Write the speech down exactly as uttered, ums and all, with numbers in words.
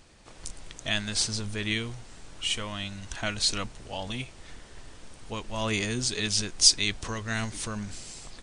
and this is a video showing how to set up Wally. What Wally is, is it's a program for